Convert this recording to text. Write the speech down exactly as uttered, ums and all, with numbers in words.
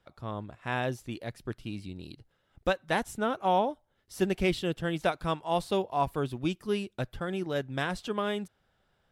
dot com has the expertise you need. But that's not all. syndication attorneys dot com also offers weekly attorney-led masterminds